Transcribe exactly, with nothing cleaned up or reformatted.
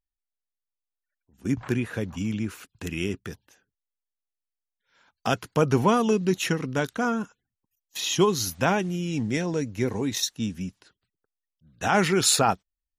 Вы приходили в трепет. От подвала до чердака все здание имело геройский вид. Даже сад